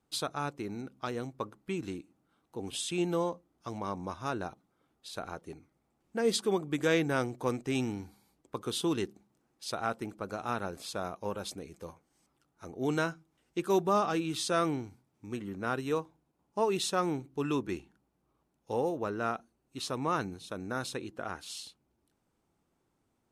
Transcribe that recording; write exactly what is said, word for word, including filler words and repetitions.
sa atin ay ang pagpili kung sino ang mamahala sa atin. Nais ko magbigay ng konting pagkusulit sa ating pag-aaral sa oras na ito. Ang una, ikaw ba ay isang milyonaryo o isang pulubi o wala isa man sa nasa itaas?